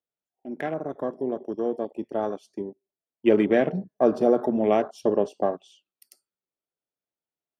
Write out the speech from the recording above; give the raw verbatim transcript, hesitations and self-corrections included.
Encara recordo la pudor del quitrà a l'estiu, i a l'hivern el gel acumulat sobre els pals.